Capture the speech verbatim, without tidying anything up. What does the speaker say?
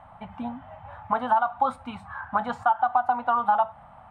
तीन म्हणजे झाला पस्तीस, म्हणजे साता पाचा मित्रांनो झाला